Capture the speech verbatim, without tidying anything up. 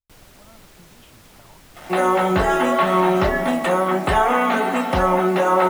Down, down, down, down, down, down.